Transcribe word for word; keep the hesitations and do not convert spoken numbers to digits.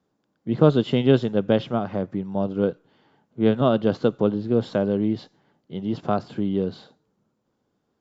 because the changes in the benchmark have been moderate we have not adjusted political salaries in these past three years